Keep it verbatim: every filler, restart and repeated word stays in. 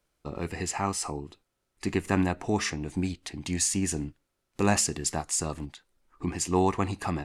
over his household, to give them their portion of meat in due season. Blessed is that servant, whom his Lord, when he cometh,